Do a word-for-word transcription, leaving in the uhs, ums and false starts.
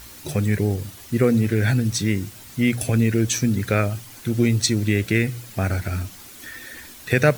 권위로 이런 일을 하는지 이 권위를 준 이가 누구인지 우리에게 말하라. 대답